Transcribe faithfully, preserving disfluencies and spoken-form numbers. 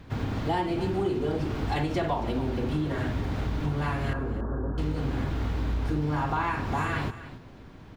และอันนี้พี่พูดอีกเรื่องอันนี้จะบอกในมุมเป็นพี่นะมึงลางานเนี่ยมันไม่ใช่เรื่องนะคือมึงลาบ้างได้